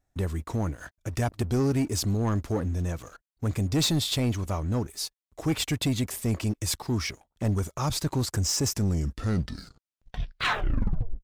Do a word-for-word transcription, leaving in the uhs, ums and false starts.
At every corner, adaptability is more important than ever. When conditions change without notice, quick strategic thinking is crucial. And with obstacles consistently impending,